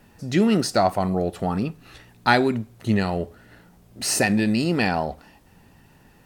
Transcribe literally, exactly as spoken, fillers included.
doing stuff on Roll twenty, I would, you know, send an email